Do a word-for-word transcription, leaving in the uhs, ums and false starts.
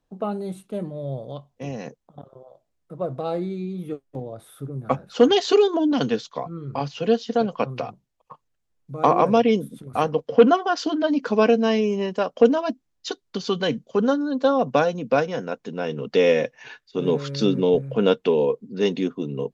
パンにしても、ええ。ああの、やっぱり倍以上はするんじゃなあ、いですか。そんなにするもんなんですか？あ、うん。それは知らなかった。多分、倍あ、ぐらいあまり、しますよ。あの、粉はそんなに変わらない値段。粉はちょっとそんなに、粉の値段は倍に倍にはなってないので、そえの普通の粉ー、と全粒粉の